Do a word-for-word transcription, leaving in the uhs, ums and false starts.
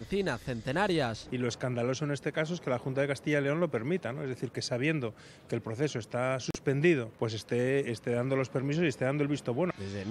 centenarias. Y lo escandaloso en este caso es que la Junta de Castilla y León lo permita, ¿no? Es decir, que sabiendo que el proceso está suspendido, pues esté, esté dando los permisos y esté dando el visto bueno. Desde